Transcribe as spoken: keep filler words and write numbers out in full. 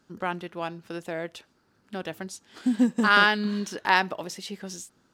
branded one for the third. No difference. And um, but obviously she causes